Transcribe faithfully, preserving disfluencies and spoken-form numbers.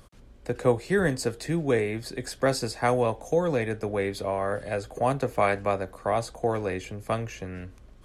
The coherence of two waves expresses how well correlated the waves are as quantified by the cross-correlation function.